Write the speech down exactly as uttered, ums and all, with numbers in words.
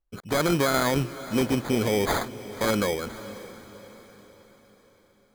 Devin Brown, Lincoln Kuhnholz, Fire Nolan.